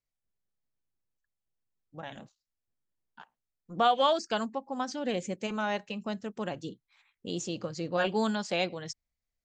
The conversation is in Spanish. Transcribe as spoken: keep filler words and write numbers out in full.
Bueno, va- voy a buscar un poco más sobre ese tema, a ver qué encuentro por allí. Y si consigo alguno, no sé, algún